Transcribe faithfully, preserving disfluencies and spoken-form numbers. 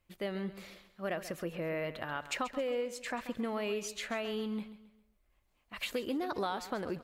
them. What else have we heard? Uh, choppers, traffic noise, train. Actually, in that last one that we